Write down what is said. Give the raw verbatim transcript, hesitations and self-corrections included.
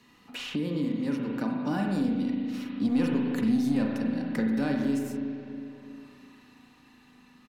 общение между компаниями и между клиентами, когда есть